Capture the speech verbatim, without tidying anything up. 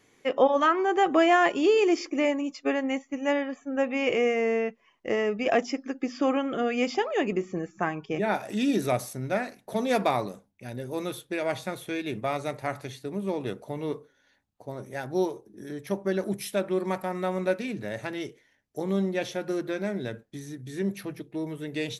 E, oğlanla da bayağı iyi ilişkilerini hiç böyle nesiller arasında bir e, e, bir açıklık, bir sorun e, yaşamıyor gibisiniz sanki. Ya iyiyiz aslında. Konuya bağlı. Yani onu bir baştan söyleyeyim. Bazen tartıştığımız oluyor. Konu konu yani bu e, çok böyle uçta durmak anlamında değil de hani onun yaşadığı dönemle biz, bizim çocukluğumuzun gençliğimizin